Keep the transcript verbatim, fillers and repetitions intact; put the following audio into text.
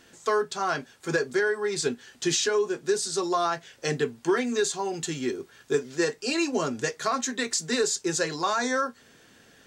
Third time for that very reason, to show that this is a lie and to bring this home to you, that, that anyone that contradicts this is a liar